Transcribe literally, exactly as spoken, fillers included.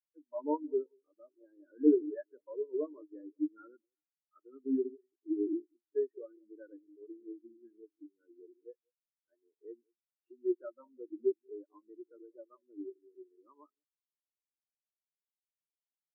balondu adam yani öyle bir gerçekten balon olamaz yani dünyanın adını duyurmuş işte şu an bir aracın oraya ilgili yok dünya üzerinde hani en Çin'deki adam da bilir Amerika'daki adam da bilir ama